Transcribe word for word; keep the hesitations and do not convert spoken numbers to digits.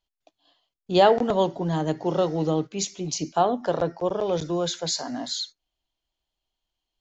Hi ha una balconada correguda al pis principal que recorre les dues façanes.